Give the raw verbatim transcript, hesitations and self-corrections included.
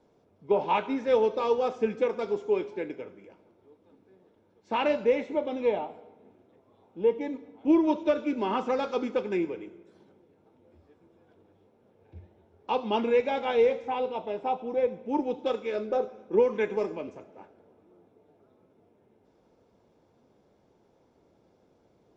गुवाहाटी से होता हुआ सिलचर तक उसको एक्सटेंड कर दिया, सारे देश में बन गया, लेकिन पूर्व उत्तर की महासड़क अभी तक नहीं बनी। अब मनरेगा का एक साल का पैसा पूरे पूर्व उत्तर के अंदर रोड नेटवर्क बन सकता है।